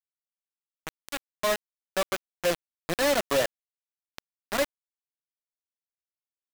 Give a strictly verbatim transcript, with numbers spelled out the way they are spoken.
banana bread.